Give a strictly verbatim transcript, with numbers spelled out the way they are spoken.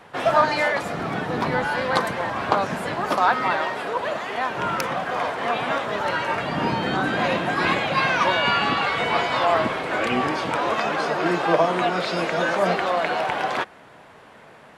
From the Earth, from the Earth Freeway, well, because they were five miles. Yeah. Yeah, we're not really. Anyways, four hundred less than I got from.